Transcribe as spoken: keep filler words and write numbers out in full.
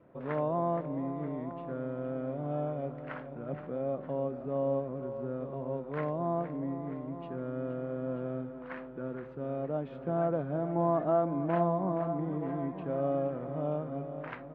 میکرد رفع آزار ز آقا میکرد، در سرش طرح معما میکرد.